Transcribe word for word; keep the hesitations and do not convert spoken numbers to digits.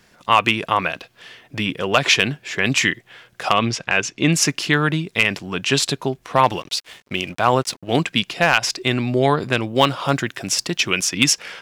Abiy Ahmed. The election, 选举, comes as insecurity and logistical problems mean ballots won't be cast in more than one hundred constituencies